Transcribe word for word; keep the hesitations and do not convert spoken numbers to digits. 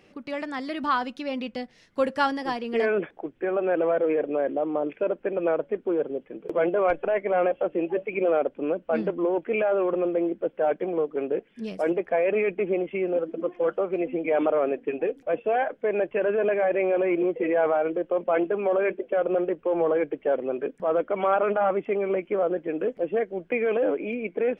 കുട്ടികളുടെ നല്ലൊരു ഭാവിക്ക് വേണ്ടിയിട്ട് കൊടുക്കാവുന്ന കാര്യങ്ങൾ? കുട്ടികളുടെ നിലവാരം ഉയർന്നതല്ല, മത്സരത്തിന്റെ നടത്തിപ്പ് ഉയർന്നിട്ടുണ്ട്. പണ്ട് വട്രാക്കിലാണ്, ഇപ്പൊ സിന്തറ്റിക്കിൽ നടത്തുന്നത്. പണ്ട് ബ്ലോക്ക് ഇല്ലാതെ ഓടുന്നുണ്ടെങ്കിൽ ഇപ്പൊ സ്റ്റാർട്ടിംഗ് ബ്ലോക്ക് ഉണ്ട്. പണ്ട് കയറി കെട്ടി ഫിനിഷ് ചെയ്യുന്നിടത്ത് ഇപ്പൊ ഫോട്ടോ ഫിനിഷിംഗ് ക്യാമറ വന്നിട്ടുണ്ട്. പക്ഷെ പിന്നെ ചെറിയ ചില കാര്യങ്ങൾ ഇനിയും ശരിയാവാറുണ്ട്. ഇപ്പൊ പണ്ട് മുള കെട്ടിച്ചാടുന്നുണ്ട്, ഇപ്പൊ മുള കെട്ടിച്ചാടുന്നുണ്ട്. അപ്പൊ അതൊക്കെ മാറേണ്ട ആവശ്യങ്ങളിലേക്ക് വന്നിട്ടുണ്ട്. പക്ഷെ കുട്ടികള് ഈ ഇത്രയും